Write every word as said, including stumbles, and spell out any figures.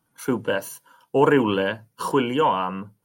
rhywbeth o rywle, chwilio am